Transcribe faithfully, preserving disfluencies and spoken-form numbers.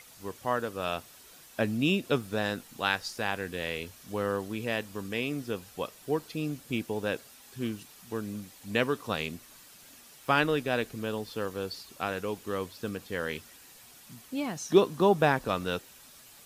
were part of a a neat event last Saturday where we had remains of what fourteen people that who were n- never claimed. Finally got a committal service out at Oak Grove Cemetery. Yes. Go go back on this.